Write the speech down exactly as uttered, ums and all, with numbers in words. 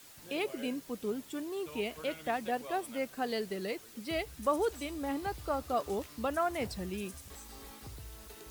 एक दिन पुतुल चुन्नीकेँ एकटा डँड़कस देखय लेल देलथि जे बहुत दिन मेहनत कऽ कऽ ओ बनौने छलीह।